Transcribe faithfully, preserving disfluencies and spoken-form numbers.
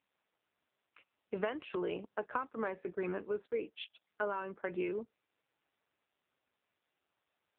Eventually, a compromise agreement was reached, allowing Pardue